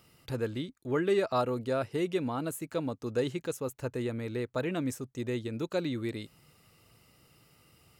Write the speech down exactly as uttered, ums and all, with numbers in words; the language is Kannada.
ಪಾಠದಲ್ಲಿ ಒಳ್ಳೆಯ ಆರೋಗ್ಯ ಹೇಗೆ ಮಾನಸಿಕ ಮತ್ತು ದೈಹಿಕ ಸ್ವಸ್ಥತೆಯ ಮೇಲೆ ಪರಿಣಮಿಸುತ್ತಿದೆ ಎಂದು ಕಲಿಯುವಿರಿ.